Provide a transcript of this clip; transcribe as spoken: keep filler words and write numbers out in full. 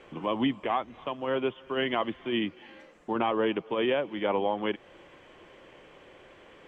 We've gotten somewhere this spring. Obviously, we're not ready to play yet. We got a long way to